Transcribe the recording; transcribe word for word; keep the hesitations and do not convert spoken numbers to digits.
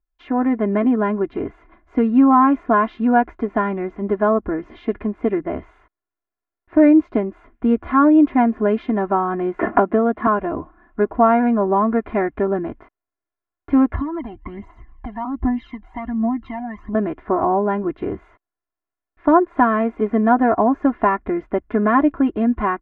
shorter than many languages, so U I slash U X designers and developers should consider this. For instance, the Italian translation of on is abilitato, requiring a longer character limit. To accommodate this, developers should set a more generous limit for all languages. Font size is another also factors that dramatically impact